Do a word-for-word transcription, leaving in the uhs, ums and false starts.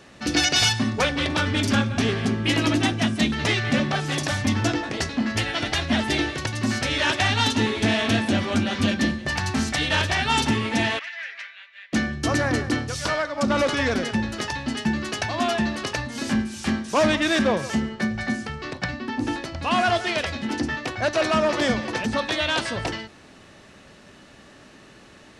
Los tigres. Vamos a ver. Vamos, Viquinito. Vamos a ver los tigres. Este es el lado mío. Esos tiguerazos.